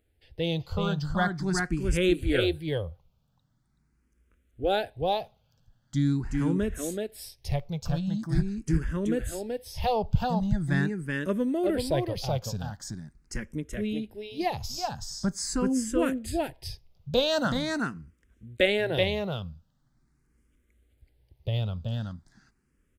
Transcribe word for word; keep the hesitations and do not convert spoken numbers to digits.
They encourage, they encourage reckless, reckless behavior. behavior. What? What? Do, do helmets, helmets technically, technically do helmets, do helmets help help in the event, in the event of a motorcycle, of a motorcycle accident. accident? Technically, technically, yes. Yes. But so, but so what? What? Ban them. Ban them. Ban them. Ban them. Ban them. Ban them.